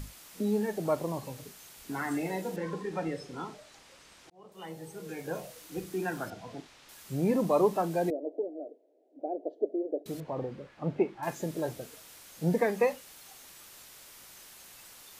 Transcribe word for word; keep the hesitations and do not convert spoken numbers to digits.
ఈయనైతే butter note ఉంటుంది. నా నేనైతే బ్రెడ్ ప్రిఫర్ చేస్తున్నా. Four slices bread with peanut butter. Okay, మీరు బరువు తగ్గాలి అనుకో ఉన్నారు, దాని ఫస్ట్ పీస్ తెచ్చుకుని పడదు, అంతే, యాజ్ సింపుల్ యాజ్ దట్. ఎందుకంటే